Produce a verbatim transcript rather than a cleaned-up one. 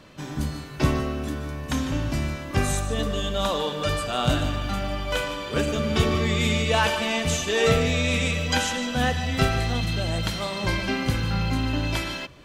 Spending all my time with a memory I can't shake, wishing that you'd come back home.